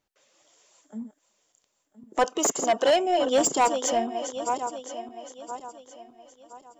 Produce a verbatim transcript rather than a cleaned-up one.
Подписки на премию есть акция.